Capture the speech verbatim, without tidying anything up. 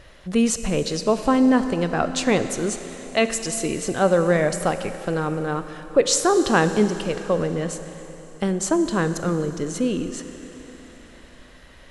These pages will find nothing about trances, ecstasies, and other rare psychic phenomena, which sometimes indicate holiness and sometimes only disease.